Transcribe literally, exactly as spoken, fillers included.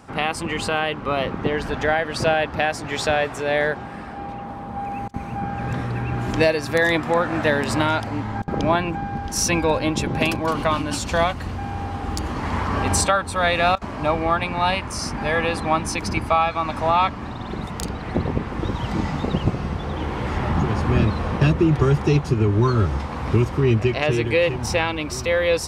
passenger side, but there's the driver's side, passenger side's there. That is very important. There is not one single inch of paintwork on this truck. It starts right up, no warning lights. There it is, one sixty-five on the clock. Happy birthday to the worm. North Korean dictator. It has a good sounding stereo